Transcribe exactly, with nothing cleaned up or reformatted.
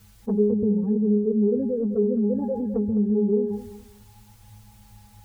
முதலுதவி முதலுதவி